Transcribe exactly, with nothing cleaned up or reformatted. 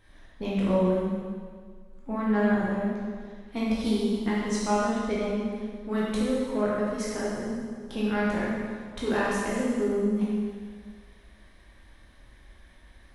named Olwen, or none other, and he, at his father's bidding, went to the court of his cousin, King Arthur, to ask as a boon